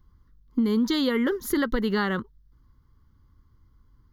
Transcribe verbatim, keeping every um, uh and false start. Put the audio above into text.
நெஞ்சை அள்ளும் சிலப்பதிகாரம்.